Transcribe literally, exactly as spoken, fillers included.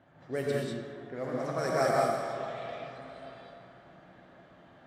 Reggie, pegamos la tapa de carga.